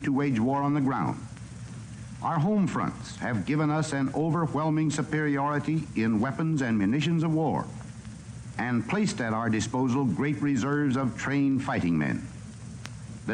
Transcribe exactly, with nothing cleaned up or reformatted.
to wage war on the ground. Our home fronts have given us an overwhelming superiority in weapons and munitions of war, and placed at our disposal great reserves of trained fighting men.